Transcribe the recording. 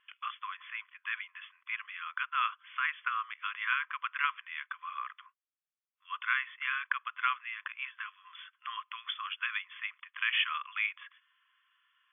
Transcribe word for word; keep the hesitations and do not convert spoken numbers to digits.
astoņsimt deviņdesmit pirmajā gadā saistāmi ar Jēkaba Dravnieka vārdu. Otrais Jēkaba Dravnieka izdevums no tūkstoš deviņsimt trešā līdz